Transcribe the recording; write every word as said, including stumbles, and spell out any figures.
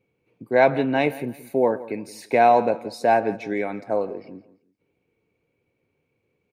grabbed a knife and fork and scowled at the savagery on television.